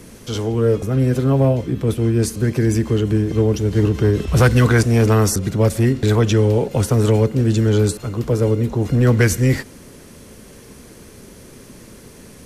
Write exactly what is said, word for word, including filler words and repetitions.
Że w ogóle z nami nie trenował i po prostu jest wielkie ryzyko, żeby dołączyć do tej grupy. Ostatni okres nie jest dla nas zbyt łatwy. Jeżeli chodzi o, o stan zdrowotny, widzimy, że jest grupa zawodników nieobecnych.